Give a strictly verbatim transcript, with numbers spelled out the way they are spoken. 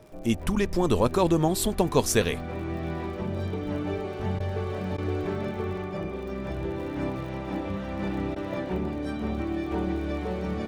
Et tous les points de raccordement sont encore serrés.